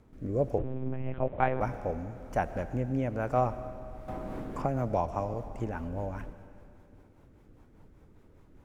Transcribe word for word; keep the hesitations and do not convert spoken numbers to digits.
หรือว่าผมไม่ให้เขาไปวะผมจัดแบบเงียบๆแล้วก็ค่อยมาบอกเขาทีหลังว่าวะ